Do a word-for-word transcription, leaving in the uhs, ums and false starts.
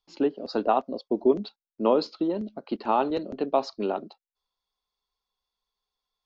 Zusätzlich auch Soldaten aus Burgund, Neustrien, Aquitanien und dem Baskenland.